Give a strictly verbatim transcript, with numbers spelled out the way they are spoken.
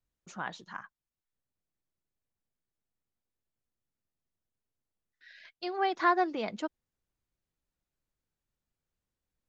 出来是他。因为他的脸就